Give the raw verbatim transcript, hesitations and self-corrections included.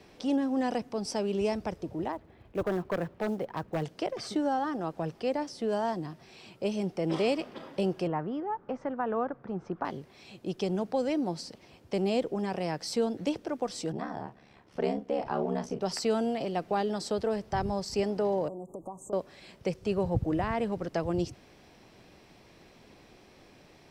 Aquí no es una responsabilidad en particular. Lo que nos corresponde a cualquier ciudadano, a cualquiera ciudadana, es entender en que la vida es el valor principal y que no podemos tener una reacción desproporcionada frente a una situación en la cual nosotros estamos siendo, en este caso, testigos oculares o protagonistas.